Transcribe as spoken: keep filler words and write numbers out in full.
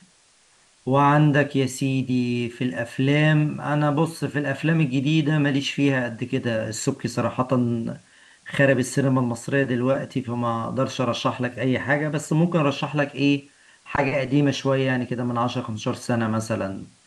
وعندك يا سيدي في الافلام، انا بص في الافلام الجديده ماليش فيها قد كده. السبكي صراحه خارب السينما المصريه دلوقتي، فما اقدرش ارشح لك اي حاجه، بس ممكن ارشح لك ايه، حاجه قديمه شويه يعني كده من عشر خمستاشر سنه مثلا.